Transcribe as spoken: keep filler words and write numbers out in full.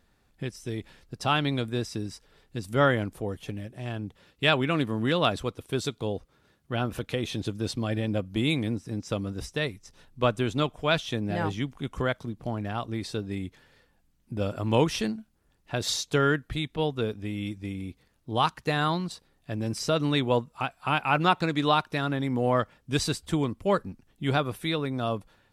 It's the, the timing of this is is very unfortunate. And, yeah, we don't even realize what the physical ramifications of this might end up being in, in some of the states. But there's no question that, no. as you correctly point out, Lisa, the the emotion has stirred people, the the, the lockdowns, and then suddenly, well, I, I, I'm not going to be locked down anymore. This is too important. You have a feeling of